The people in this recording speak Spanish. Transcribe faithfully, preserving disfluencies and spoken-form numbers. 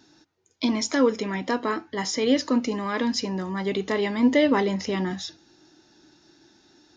En esta última etapa, las series continuaron siendo mayoritariamente valencianas.